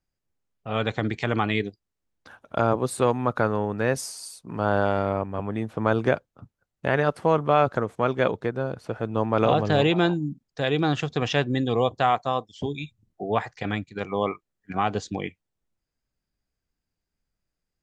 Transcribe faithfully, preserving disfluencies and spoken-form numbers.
اه، ده كان بيتكلم عن ايه ده؟ آه بص، هم كانوا ناس ما معمولين في ملجأ. يعني اطفال بقى كانوا في ملجأ وكده، صح ان هم لقوا اه، ملجأ. تقريبا تقريبا انا شفت مشاهد منه اللي هو بتاع طه دسوقي، وواحد كمان كده اللي هو اللي معاه ده اسمه ايه؟